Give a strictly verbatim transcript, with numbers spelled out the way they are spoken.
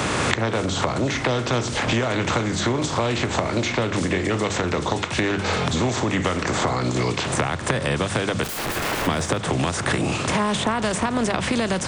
eines Veranstalters, hier eine traditionsreiche Veranstaltung wie der Elberfelder Cocktail so vor die Wand gefahren wird, sagte Elberfelder Meister Thomas Kring. Ja, schade, es haben uns ja auch viele dazu